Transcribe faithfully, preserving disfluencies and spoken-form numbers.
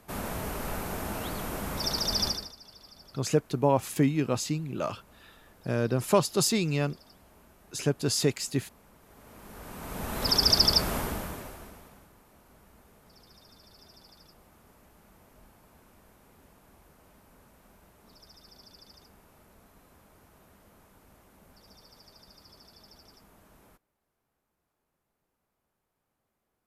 De släppte bara fyra singlar. Den första singeln släppte sextio...